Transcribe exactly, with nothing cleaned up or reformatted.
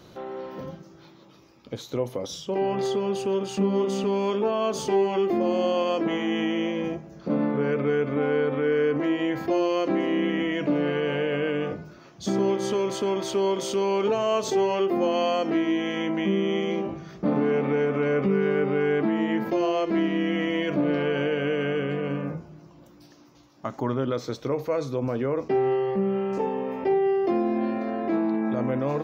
Estrofa. Sol, sol, sol, sol, sol, la, sol, fa, mi. Re, re, re, re, mi, fa, mi, re. Sol, sol, sol, sol, sol, la, sol, fa, mi, mi. Re, re, re, re, re, mi, fa, mi, re. Acorde de las estrofas: do mayor, la menor,